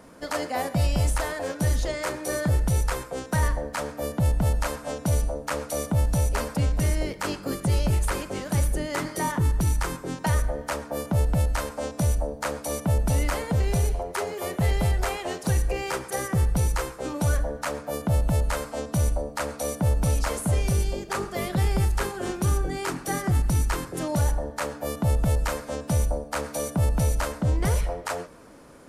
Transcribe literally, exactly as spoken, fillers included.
Regardez, ça ne me gêne pas. Et tu peux écouter si tu restes là-bas. Tu l'as vu, tu l'as vu, mais le truc est à moi. Et je sais, dans tes rêves, tout le monde est à toi. Ne